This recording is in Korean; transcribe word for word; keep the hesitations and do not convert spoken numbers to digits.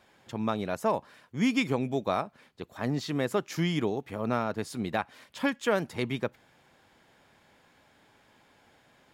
전망이라서 위기 경보가 이제 관심에서 주의로 변화됐습니다. 철저한 대비가